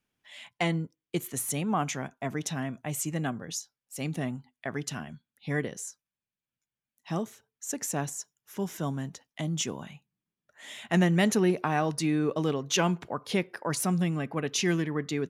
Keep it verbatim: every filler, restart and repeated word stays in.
And it's the same mantra every time I see the numbers. Same thing every time. Here it is. Health, success, fulfillment, and joy. And then mentally, I'll do a little jump or kick or something like what a cheerleader would do.